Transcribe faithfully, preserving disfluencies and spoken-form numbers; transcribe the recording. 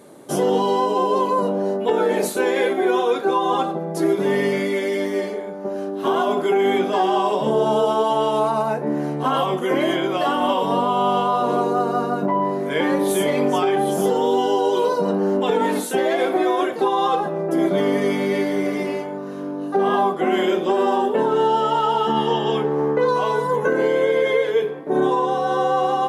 Oh, my Saviour God, to thee, how great thou art, how great thou art. Then sing my soul, my Saviour God, to thee, how great thou art, how great thou art.